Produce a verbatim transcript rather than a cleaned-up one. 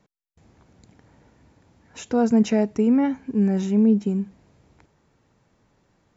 что означает имя нажимидин